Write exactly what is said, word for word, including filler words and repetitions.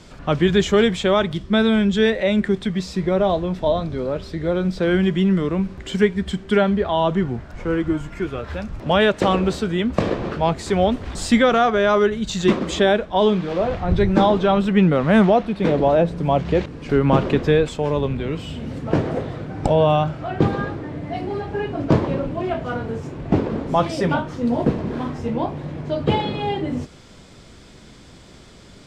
Ha bir de şöyle bir şey var, gitmeden önce en kötü bir sigara alın falan diyorlar. Sigaranın sebebini bilmiyorum. Sürekli tüttüren bir abi bu. Şöyle gözüküyor zaten. Maya tanrısı diyeyim. Maximon. Sigara veya böyle içecek bir şeyler alın diyorlar. Ancak ne alacağımızı bilmiyorum. Hey, what do you think about the market? Şöyle markete soralım diyoruz. Hola. Maximo. Maximo. Maximo. So,